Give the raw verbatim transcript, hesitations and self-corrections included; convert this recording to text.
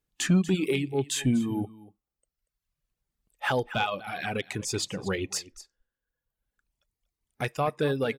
to be able to help out at a consistent rate. I thought that like